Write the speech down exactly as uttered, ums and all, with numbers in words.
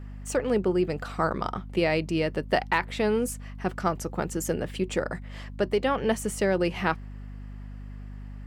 certainly believe in karma, the idea that the actions have consequences in the future, but they don't necessarily have